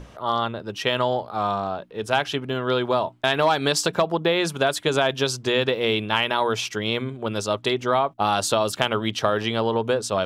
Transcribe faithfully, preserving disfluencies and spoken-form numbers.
on the channel. Uh, it's actually been doing really well. And I know I missed a couple days, but that's because I just did a nine hour stream when this update dropped. Uh, so I was kind of recharging a little bit. So I